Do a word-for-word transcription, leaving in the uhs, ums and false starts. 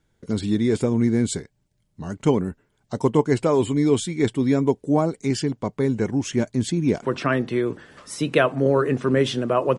La Cancillería estadounidense, Mark Toner, acotó que Estados Unidos sigue estudiando cuál es el papel de Rusia en Siria. We're trying to seek out more information about what